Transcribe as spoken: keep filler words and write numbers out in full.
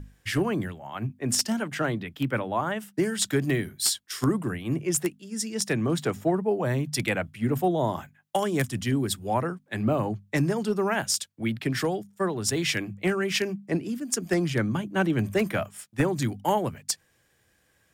Enjoying your lawn instead of trying to keep it alive? There's good news. TruGreen is the easiest and most affordable way to get a beautiful lawn. All you have to do is water and mow, and they'll do the rest. Weed control, fertilization, aeration, and even some things you might not even think of. They'll do all of it.